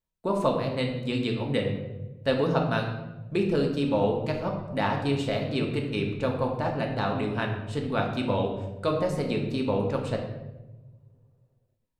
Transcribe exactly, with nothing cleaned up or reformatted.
quốc phòng an ninh giữ vững ổn định. Tại buổi họp mặt, Bí thư chi bộ các ấp đã chia sẻ nhiều kinh nghiệm trong công tác lãnh đạo điều hành, sinh hoạt chi bộ, công tác xây dựng chi bộ trong sạch.